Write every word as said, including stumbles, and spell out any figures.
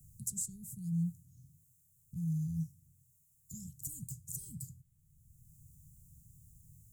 It's or so from, uh, God, think, think.